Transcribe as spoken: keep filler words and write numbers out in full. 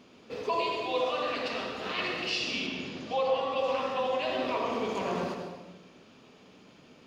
گفت قرآن اگه هر کی قرآن رو هم با اونه اون قبول میکنم.